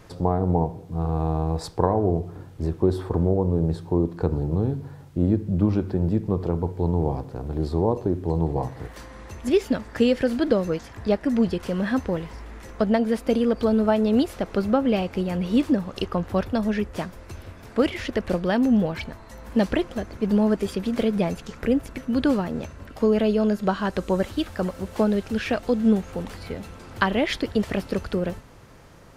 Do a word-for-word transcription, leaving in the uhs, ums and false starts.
Маємо а, справу з якоюсь сформованою міською тканиною. Її дуже тендітно треба планувати, аналізувати і планувати. Звісно, Київ розбудовується, як і будь-який мегаполіс. Однак застаріле планування міста позбавляє киян гідного і комфортного життя. Вирішити проблему можна. Наприклад, відмовитися від радянських принципів будування, коли райони з багатоповерхівками виконують лише одну функцію, а решту інфраструктури